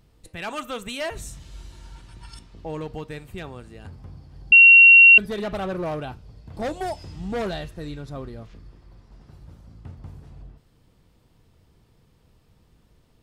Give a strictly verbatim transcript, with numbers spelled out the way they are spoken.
¿Esperamos dos días? ¿O lo potenciamos ya? Potenciar ya para verlo ahora. ¿Cómo mola este dinosaurio?